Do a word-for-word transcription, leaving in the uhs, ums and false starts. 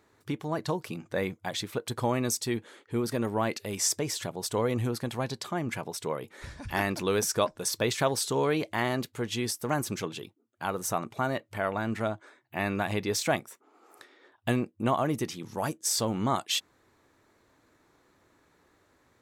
people like Tolkien. They actually flipped a coin as to who was going to write a space travel story and who was going to write a time travel story. And Lewis got the space travel story and produced the Ransom trilogy, Out of the Silent Planet, Perelandra, and That Hideous Strength. And not only did he write so much,